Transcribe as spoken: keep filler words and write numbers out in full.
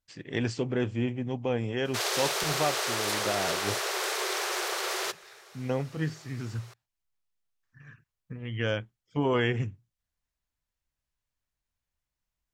Ele sobrevive no banheiro só com o vapor da água. Não precisa. Amiga, foi.